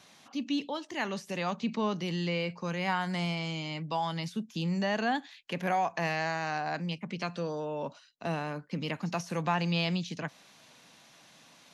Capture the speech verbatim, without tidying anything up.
Tipi oltre allo stereotipo delle coreane buone su Tinder, che però eh, mi è capitato eh, che mi raccontassero vari miei amici, tra